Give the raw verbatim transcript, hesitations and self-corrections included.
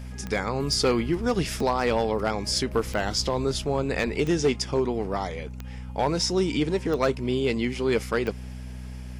down, so you really fly all around super fast on this one, and it is a total riot. Honestly, even if you're like me and usually afraid of